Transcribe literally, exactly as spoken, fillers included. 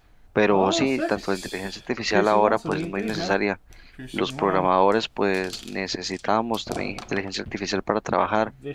Pero No, no sí, sé. tanto la inteligencia Sí, artificial sí, no, ahora pues es muy solamente eso. necesaria. Pues Los no. programadores pues necesitábamos también inteligencia artificial para trabajar